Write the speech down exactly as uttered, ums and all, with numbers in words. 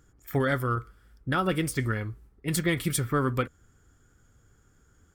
forever. Not like Instagram. Instagram keeps it forever, but